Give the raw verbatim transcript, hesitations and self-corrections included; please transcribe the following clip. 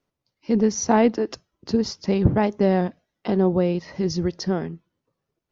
He decided to stay right there and await his return.